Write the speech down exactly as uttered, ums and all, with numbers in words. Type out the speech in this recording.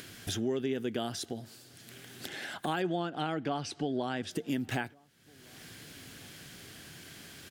is worthy of the gospel. I want our gospel lives to impact